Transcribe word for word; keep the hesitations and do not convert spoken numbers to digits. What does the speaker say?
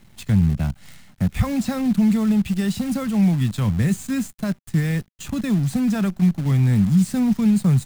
시간입니다. 평창 동계올림픽의 신설 종목이죠. 매스 스타트의 초대 우승자를 꿈꾸고 있는 이승훈 선수